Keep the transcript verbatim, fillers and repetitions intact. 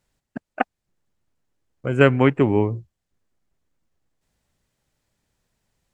Mas é muito bom.